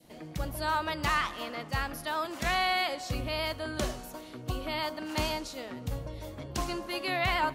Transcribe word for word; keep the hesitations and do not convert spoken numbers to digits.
One summer night in a dimestone dress, she had the looks, he had the mansion, and you can figure out